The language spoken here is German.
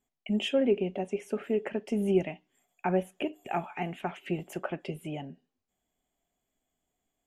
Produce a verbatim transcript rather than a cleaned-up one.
Entschuldige, dass ich so viel kritisiere, aber es gibt auch einfach viel zu kritisieren.